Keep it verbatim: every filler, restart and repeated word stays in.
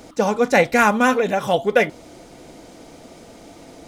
จอร์จก็ใจกล้ามากเลยนะขอกูแต่ง